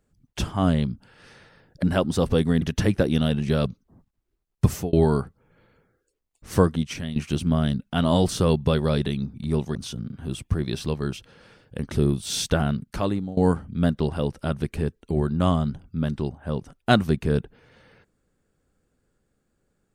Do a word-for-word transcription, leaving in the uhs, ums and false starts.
time and help himself by agreeing to take that United job before Fergie changed his mind, and also by writing Ulfrinsson, whose previous lovers includes Stan Collymore, mental health advocate or non-mental health advocate.